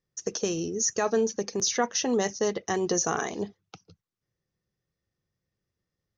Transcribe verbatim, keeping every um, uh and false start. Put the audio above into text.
the keys governs the construction method and design.